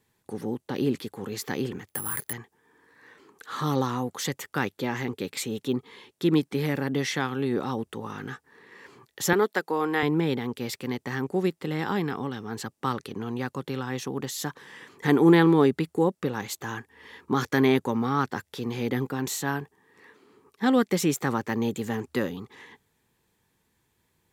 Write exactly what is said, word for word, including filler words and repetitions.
liikkuvuutta ilkikurista ilmettä varten. Halaukset, kaikkea hän keksiikin, kimitti herra de Charlie autuaana. Sanottakoon näin meidän kesken, että hän kuvittelee aina olevansa palkinnon jakotilaisuudessa. Hän unelmoi pikkuoppilaistaan, mahtaneeko maatakin heidän kanssaan. Haluatte siis tavata neiti Vinteuilin.